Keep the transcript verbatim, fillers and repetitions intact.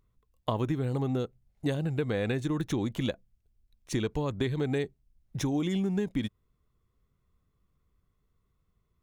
അവധി വേണമെന്ന് ഞാൻ എന്റെ മാനേജരോട് ചോദിക്കില്ല. ചിലപ്പോ അദ്ദേഹം എന്നെ ജോലിയിൽ നിന്നേ പിരി